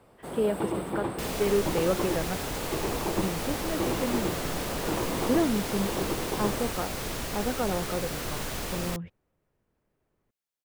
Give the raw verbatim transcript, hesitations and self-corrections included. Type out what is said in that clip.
契約して使ってるっていうわけじゃなくて、うん、説明聞いてないんですよ。裏に一緒に、あ、そうか。あ、だからわかるのか。その